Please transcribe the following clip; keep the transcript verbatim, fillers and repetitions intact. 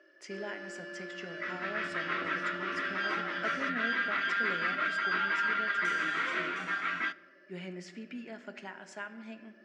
tilegne sig textual power som obligatorisk og det er noget, børn skal lære på skolens litteraturundervisning. Johannes Fibiger forklarer sammenhængen